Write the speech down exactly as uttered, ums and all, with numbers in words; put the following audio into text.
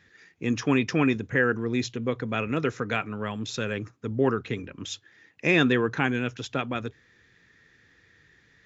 In twenty twenty, the pair had released a book about another Forgotten Realms setting, the Border Kingdoms, and they were kind enough to stop by the